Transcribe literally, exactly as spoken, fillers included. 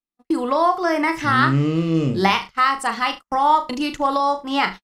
ผิวโลกเลยนะคะและถ้าจะให้ครอบพื้นที่ทั่วโลกเนี่ย